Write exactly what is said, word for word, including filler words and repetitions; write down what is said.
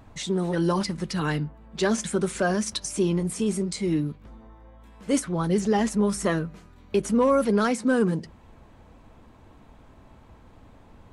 a lot of the time, just for the first scene in season two. This one is less more so. It's more of a nice moment.